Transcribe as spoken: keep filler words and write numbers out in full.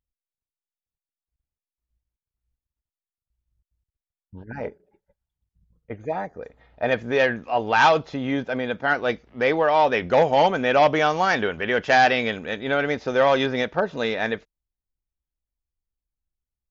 Right. Exactly. And if they're allowed to use, I mean, apparently, like they were all, they'd go home and they'd all be online doing video chatting and, and you know what I mean? So they're all using it personally. And if